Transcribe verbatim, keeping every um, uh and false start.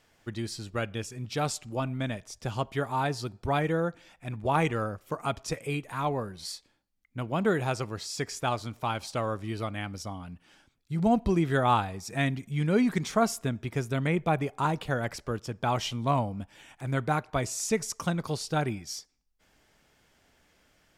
Reduces redness in just one minute to help your eyes look brighter and wider for up to eight hours. No wonder it has over six thousand five-star reviews on Amazon. You won't believe your eyes, and you know you can trust them because they're made by the eye care experts at Bausch and Lomb, and they're backed by six clinical studies.